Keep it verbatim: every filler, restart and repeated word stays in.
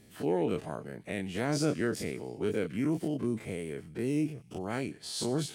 floral department and jazz up your table with a beautiful bouquet of big, bright, sourced